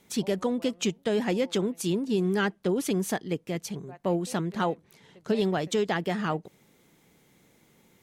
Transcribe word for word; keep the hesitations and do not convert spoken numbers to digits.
次嘅攻擊絕對係一種展現壓倒性實力嘅情報滲透。佢認為最大嘅效果